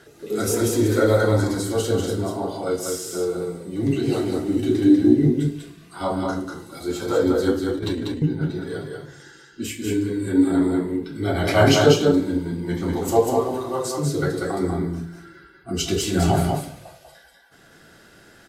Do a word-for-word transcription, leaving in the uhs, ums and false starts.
Als Tätigkeit kann man sich das vorstellen, dass man auch als äh, Jugendlicher und behütete Jugend haben kann. Also ich hatte eine sehr, sehr behütete Jugend in der D D R. Ich bin in, einem, in einer Kleinstadt in, in Mecklenburg-Vorpommern aufgewachsen, direkt am, am Stettiner Hafen.